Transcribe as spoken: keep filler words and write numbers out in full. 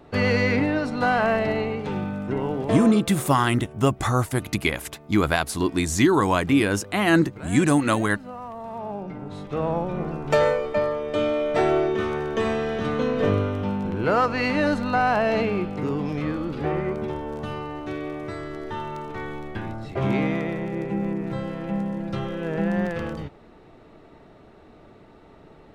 You need to find the perfect gift. You have absolutely zero ideas and you don't know where. Love is like the music. It's here.